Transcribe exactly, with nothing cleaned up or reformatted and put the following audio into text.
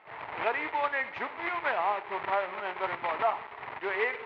गरीबों ने झुग्गियों में हाथ उठाए हुए मेरे मौला, जो एक